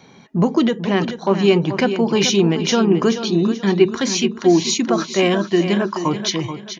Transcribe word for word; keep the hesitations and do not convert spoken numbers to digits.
Beaucoup de plaintes proviennent du capo régime John Gotti, un des principaux supporters de Dela Croce.